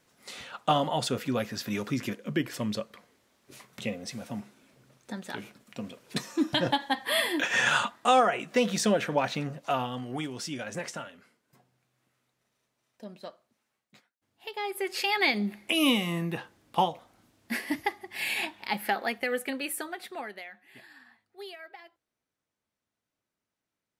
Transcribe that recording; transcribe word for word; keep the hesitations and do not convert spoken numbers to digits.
Um, also, if you like this video, please give it a big thumbs up. Can't even see my thumb. Thumbs up. Good. Thumbs up. All right. Thank you so much for watching. Um, we will see you guys next time. Thumbs up. Hey guys, it's Shannon. And Paul. I felt like there was going to be so much more there. Yeah. We are back.